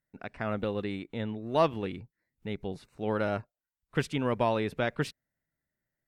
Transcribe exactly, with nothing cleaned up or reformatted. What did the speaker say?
accountability in lovely Naples, Florida. Christina Robali is back. Christ-